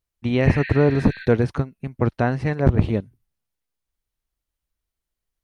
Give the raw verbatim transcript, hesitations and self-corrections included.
La minería es otro de los sectores con importancia en la región.